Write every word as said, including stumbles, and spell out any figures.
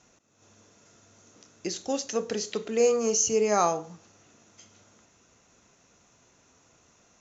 искусство преступления сериал